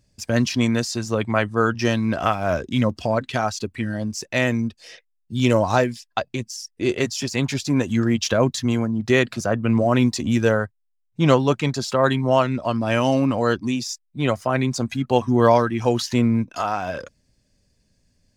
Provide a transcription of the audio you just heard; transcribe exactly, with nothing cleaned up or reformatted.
mentioning this is like my virgin, uh, you know, podcast appearance. And, you know, I've, it's, it's just interesting that you reached out to me when you did, because I'd been wanting to either, you know, look into starting one on my own, or at least, you know, finding some people who are already hosting, uh,